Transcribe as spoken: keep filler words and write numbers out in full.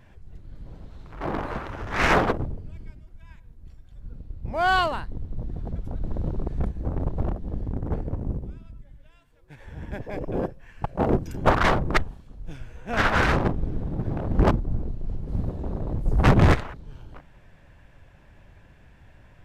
Мало!